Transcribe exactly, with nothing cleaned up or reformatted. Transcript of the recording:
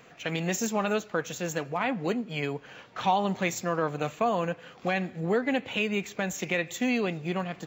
I mean, this is one of those purchases that why wouldn't you call and place an order over the phone when we're going to pay the expense to get it to you and you don't have to